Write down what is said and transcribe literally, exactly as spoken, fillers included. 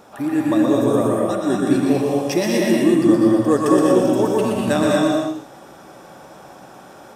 Greeted by over a hundred people, chanted Rudra for a total of fourteen thousand